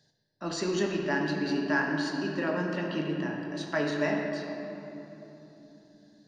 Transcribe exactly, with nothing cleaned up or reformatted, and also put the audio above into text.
Els seus habitants i visitants hi troben tranquil·litat, espais verds.